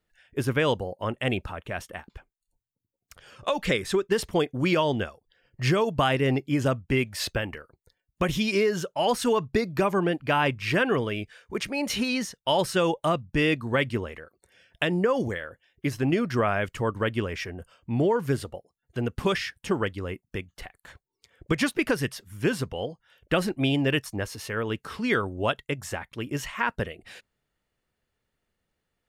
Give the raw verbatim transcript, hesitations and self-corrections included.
is available on any podcast app. Okay, so at this point, we all know Joe Biden is a big spender. But he is also a big government guy generally, which means he's also a big regulator. And nowhere is the new drive toward regulation more visible than the push to regulate big tech. But just because it's visible doesn't mean that it's necessarily clear what exactly is happening.